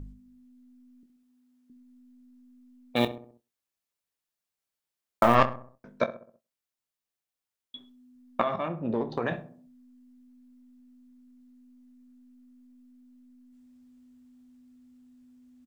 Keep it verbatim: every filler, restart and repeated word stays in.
हाँ त- हाँ हाँ दो थोड़े।